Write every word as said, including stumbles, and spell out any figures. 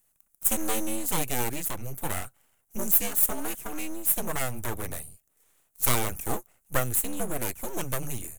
जिल्लानि जायगायारि जामुंफोरा मोनसे संनाय खावनायनि सोमोनांथाव दावबायनाय जाय आंखौ बांसिन लुबैनायखौ मोनदांहोयो।